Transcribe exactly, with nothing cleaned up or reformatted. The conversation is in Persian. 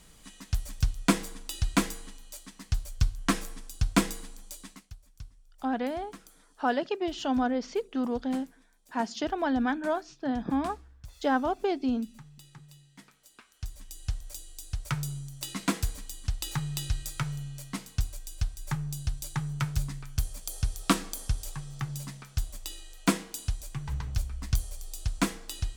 آره؟ حالا که به شما رسید دروغه، پس چرا مال من راسته ها؟ جواب بدین.